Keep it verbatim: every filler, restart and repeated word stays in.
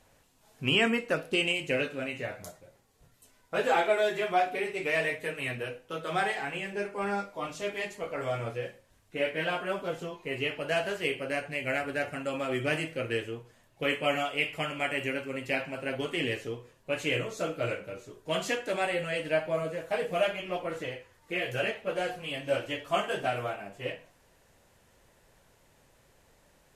નિયમિત તકતીની જડત્વની ચાક માત્ર. હવે જો આગળ જે વાત કરી હતી ગયા લેક્ચરની અંદર, તો તમારે આની અંદર પણ કોન્સેપ્ટ એ જ પકડવાનો છે કે પહેલા આપણે શું કરશું કે જે પદાર્થ હશે એ પદાર્થને ઘણા બધા ખંડોમાં વિભાજિત કરી દઈશું. કોઈ પણ એક ખંડ માટે જડત્વની ચાક માત્રા ગોતી લેશું, પછી એનું સંકલન કરશું. કોન્સેપ્ટ તમારે એનો એ જ રાખવાનો છે. ખાલી ફરક એટલો પડશે કે દરેક પદાર્થની અંદર જે ખંડ ધારવાના છે